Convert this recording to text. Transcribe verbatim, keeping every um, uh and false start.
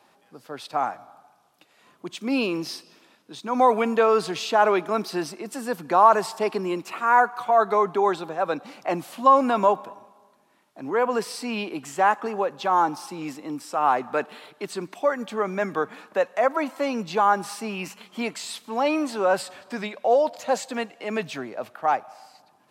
for the first time. Which means there's no more windows or shadowy glimpses. It's as if God has taken the entire cargo doors of heaven and flown them open. And we're able to see exactly what John sees inside. But it's important to remember that everything John sees, he explains to us through the Old Testament imagery of Christ.